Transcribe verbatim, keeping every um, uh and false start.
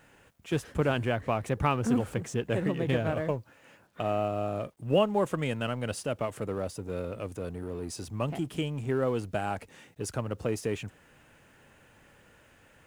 Just put on Jackbox. I promise it'll fix it. There it'll make yeah. it better. Uh, one more for me, and then I'm going to step out for the rest of the of the new releases. Monkey okay. King Hero is back. Is coming to PlayStation.